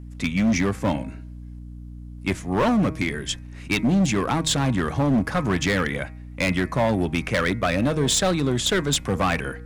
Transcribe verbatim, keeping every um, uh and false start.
to use your phone. If roam appears, it means you're outside your home coverage area and your call will be carried by another cellular service provider.